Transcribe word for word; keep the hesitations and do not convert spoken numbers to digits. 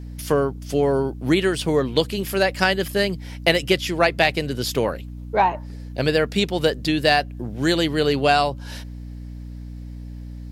for for readers who are looking for that kind of thing, and it gets you right back into the story. Right. I mean, there are people that do that really, really well.